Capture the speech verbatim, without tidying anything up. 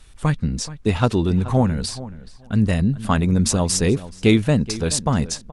Frightened, they huddled in the corners, and then, finding themselves safe, gave vent to their spite.